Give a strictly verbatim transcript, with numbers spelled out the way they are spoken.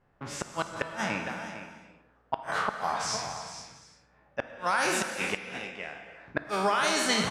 someone dying on a cross, and rising again. Now, the rising